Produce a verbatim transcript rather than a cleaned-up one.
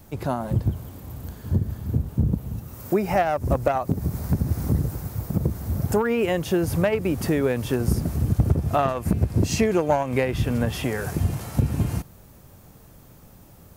kind. We have about three inches, maybe two inches of shoot elongation this year.